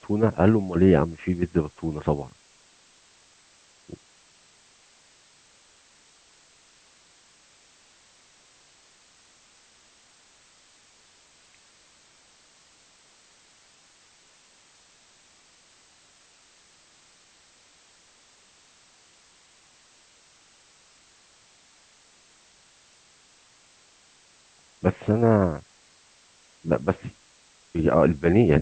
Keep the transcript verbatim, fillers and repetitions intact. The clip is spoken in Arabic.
تونة؟ قال له امال ايه يا عم، في بيتزا بالتونة طبعا. بس انا لا بس. آه، البانيه يعني